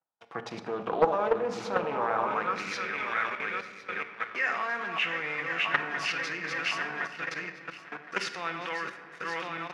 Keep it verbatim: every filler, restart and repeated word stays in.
pretty good, although it is turning around. Yeah, I am enjoying Ocean City. This time, Dorothy.